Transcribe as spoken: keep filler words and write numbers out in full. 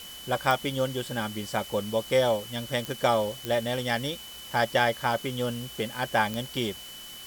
ราคาปิ้งยนต์อยู่สนามบินสากลบ่อแก้วยังแพงคือเก่าและในระยะนี้ถ้าจ่ายค่าปิ้งยนต์เป็นอัตราเงินกีบ